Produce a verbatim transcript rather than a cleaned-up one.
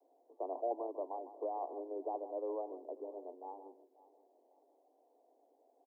on a home run by Mike Trout, and then they got another run in, again in the ninth.